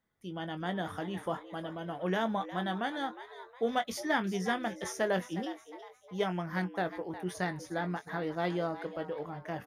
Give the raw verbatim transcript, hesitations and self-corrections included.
di mana-mana khalifah, mana-mana ulama, mana-mana umat Islam di zaman as-salaf ini yang menghantar perutusan selamat hari raya kepada orang kafir.